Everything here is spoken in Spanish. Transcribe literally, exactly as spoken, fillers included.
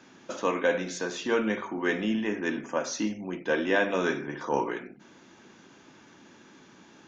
las organizaciones juveniles del fascismo italiano desde joven.